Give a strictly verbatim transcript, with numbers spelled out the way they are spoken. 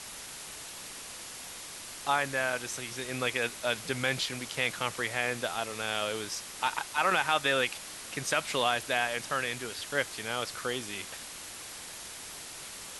I know, just like in like a, a dimension we can't comprehend. I don't know. It was I I don't know how they like conceptualize that and turn it into a script. You know, it's crazy.